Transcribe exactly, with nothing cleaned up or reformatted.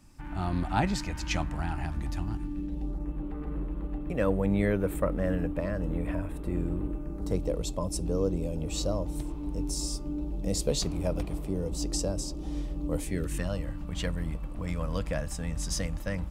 Um, I just get to jump around and have a good time. You know, when you're the front man in a band and you have to take that responsibility on yourself, it's, especially if you have like a fear of success or a fear of failure, whichever you, way you want to look at it, so I mean, it's the same thing.